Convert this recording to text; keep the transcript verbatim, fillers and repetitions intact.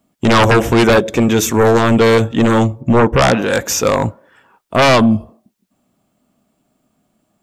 you know, hopefully that can just roll on to, you know, more projects. So, um,